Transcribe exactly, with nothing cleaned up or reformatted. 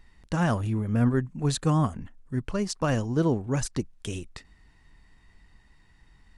Dial, he remembered, was gone, replaced by a little rustic gate.